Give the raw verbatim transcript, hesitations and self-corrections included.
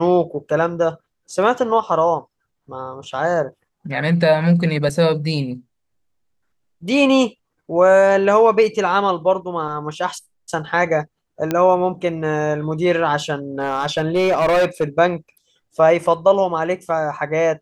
البنوك والكلام ده. سمعت ان هو حرام. ما مش عارف. يعني انت ممكن يبقى سبب ديني. ديني، واللي هو بيئة العمل برضو ما مش احسن حاجة. اللي هو ممكن آه، المدير عشان عشان ليه قرايب في البنك، فيفضلهم عليك في حاجات.